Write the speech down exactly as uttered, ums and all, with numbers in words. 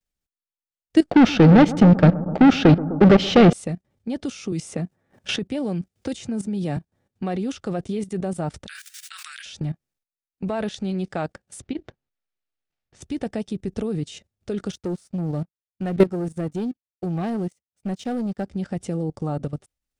«Ты кушай, Настенька, кушай, угощайся, не тушуйся», — шипел он, точно змея. Марьюшка в отъезде до завтра. А барышня? Барышня никак, спит? Спит Акакий Петрович, только что уснула. Набегалась за день, умаялась, сначала никак не хотела укладываться.